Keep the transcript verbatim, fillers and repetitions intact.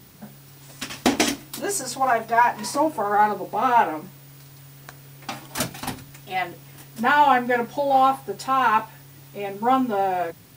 This is what I've gotten so far out of the bottom. And now I'm going to pull off the top and run the